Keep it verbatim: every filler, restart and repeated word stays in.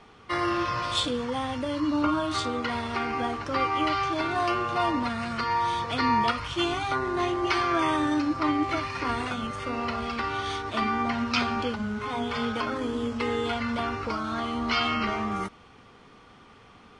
Chỉ là đôi môi, chỉ là vài câu yêu thương thế nào em đã khiến anh yêu em không thể phai phôi. Em mong anh đừng thay đổi vì em đang quay quanh mình.